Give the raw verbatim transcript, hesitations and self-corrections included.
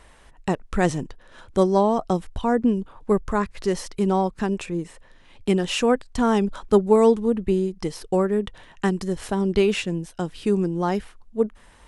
At present, the law of pardon were practiced in all countries. In a short time the world would be disordered, and the foundations of human life would